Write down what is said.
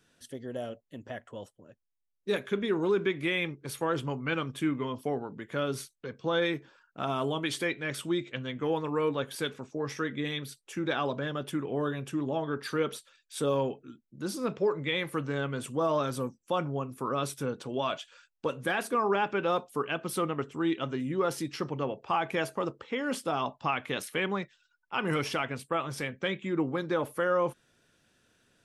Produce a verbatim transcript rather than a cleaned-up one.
figured out in Pac twelve play. Yeah, it could be a really big game as far as momentum, too, going forward, because they play uh, Long Beach State next week and then go on the road, like I said, for four straight games, two to Alabama, two to Oregon, two longer trips. So this is an important game for them as well as a fun one for us to, to watch. But that's going to wrap it up for episode number three of the U S C Triple Double podcast, part of the Peristyle podcast family. I'm your host, Shotgun Spratling, saying thank you to Wendell Farrow